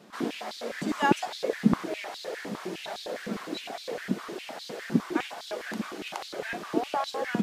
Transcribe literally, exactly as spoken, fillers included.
two thousand? Hold on, hold on.